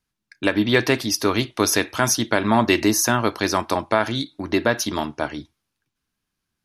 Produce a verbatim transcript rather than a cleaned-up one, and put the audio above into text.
La bibliothèque historique possède principalement des dessins représentant Paris ou des bâtiments de Paris.